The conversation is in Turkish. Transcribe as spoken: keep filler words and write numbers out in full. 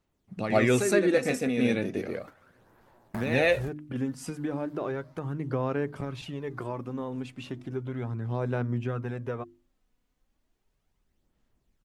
Bayılsa bile pes etmeyi reddediyor. Ve evet, bilinçsiz bir halde ayakta hani Gaara'ya karşı yine gardını almış bir şekilde duruyor. Hani hala mücadele devam.